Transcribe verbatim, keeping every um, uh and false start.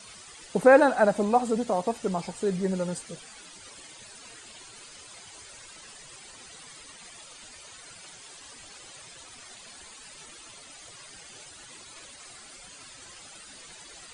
وفعلا انا في اللحظه دي تعاطفت مع شخصيه جيمي لانستر.